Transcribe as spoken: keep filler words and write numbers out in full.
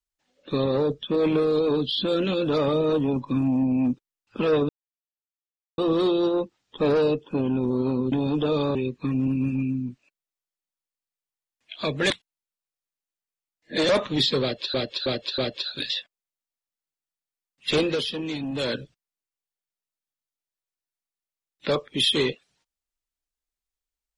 तत्त्वलोचनदायकम् प्रभो तत्त्वलोचनदायकम्। આપણે એક વિશે વાત વાત વાત વાત કરે છે. જૈન દર્શનની અંદર તપ વિશે